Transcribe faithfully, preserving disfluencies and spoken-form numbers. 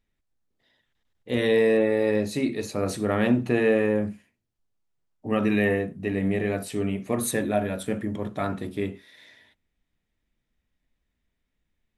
Eh, sì, è stata sicuramente una delle, delle mie relazioni, forse la relazione più importante che